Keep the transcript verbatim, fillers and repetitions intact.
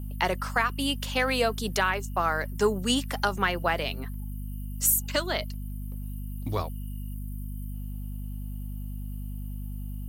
at a crappy karaoke dive bar the week of my wedding. Spill it. Well,